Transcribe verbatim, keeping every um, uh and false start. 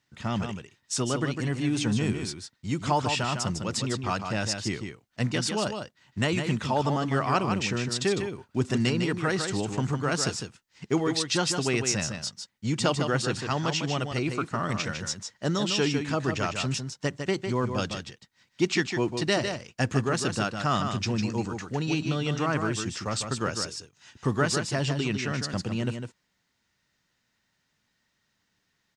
comedy, comedy. Celebrity, Celebrity interviews, interviews or news, news you, you call the shots on what's in your podcast, podcast queue. And guess, and guess what? what? Now you now can, can call them on your auto insurance, insurance too with the Name Your Price tool from Progressive. It works just the way it sounds. You tell Progressive how much you want to pay for car insurance, and they'll show you coverage options that fit your budget. Get your quote today at Progressive dot com to join the over twenty-eight million drivers who trust Progressive. Progressive Casualty Insurance Company and